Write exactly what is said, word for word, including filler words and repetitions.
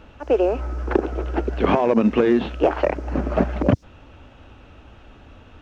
Copy, dear. To Holloman, please. Yes, sir.